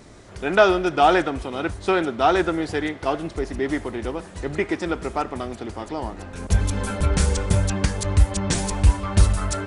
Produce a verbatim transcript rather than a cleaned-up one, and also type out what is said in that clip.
ரெண்டாவது வந்து தாலே தம் சொன்னாரு. ஸோ இந்த தாலே தம்மையும் சரி கவுச் அண்ட் ஸ்பைசி பேபி பொட்டேட்டோவை எப்படி கிச்சனில் ப்ரிப்பேர் பண்ணாங்கன்னு சொல்லி பார்க்கலாம் வாங்க.